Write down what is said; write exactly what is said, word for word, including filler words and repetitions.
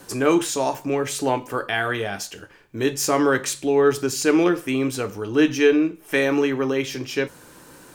No sophomore slump for Ari Aster. Midsommar explores the similar themes of religion, family relationship,